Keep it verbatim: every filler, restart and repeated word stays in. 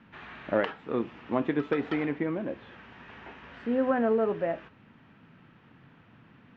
All right, so I want you to say see you in a few minutes. See you in a little bit.